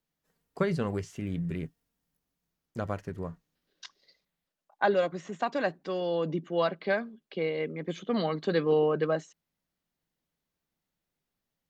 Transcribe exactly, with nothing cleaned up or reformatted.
Quali sono questi libri da parte tua? Allora, quest'estate ho letto Deep Work, che mi è piaciuto molto, devo devo ess